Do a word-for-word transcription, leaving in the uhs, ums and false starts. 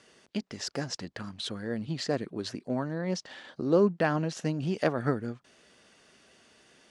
It disgusted Tom Sawyer, and he said it was the orneriest, low-downest thing he ever heard of.